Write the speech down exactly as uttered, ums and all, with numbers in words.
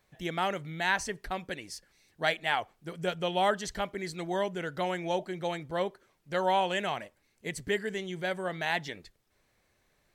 The amount of massive companies right now, the, the, the largest companies in the world that are going woke and going broke, they're all in on it. It's bigger than you've ever imagined.